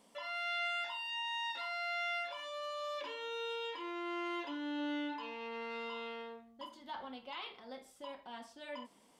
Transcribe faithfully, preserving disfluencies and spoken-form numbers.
Let's do that one again, and let's uh, slur.